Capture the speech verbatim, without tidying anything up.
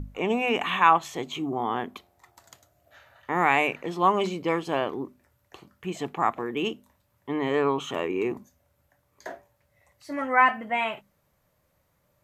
any house that you want. Alright, as long as you, there's a piece of property, and it'll show you. Someone robbed the bank.